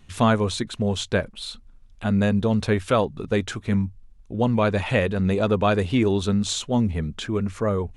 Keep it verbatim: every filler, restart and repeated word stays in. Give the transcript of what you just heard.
five or six more steps, and then Dante felt that they took him one by the head and the other by the heels and swung him to and fro.